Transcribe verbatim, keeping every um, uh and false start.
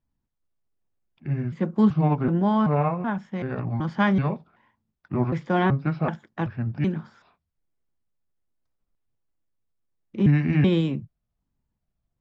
Eh, se puso de moda hace algunos años los restaurantes argentinos. Y, y